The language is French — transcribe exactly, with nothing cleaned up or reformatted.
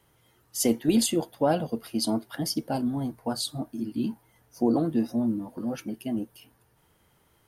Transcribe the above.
Cette huile sur toile représente principalement un poisson ailé volant devant une horloge mécanique.